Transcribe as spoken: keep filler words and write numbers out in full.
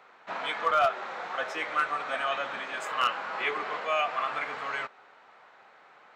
మీకు కూడా ప్రత్యేకమైనటువంటి ధన్యవాదాలు తెలియజేస్తున్నాను. దేవుడి కృప మనందరికీ తోడే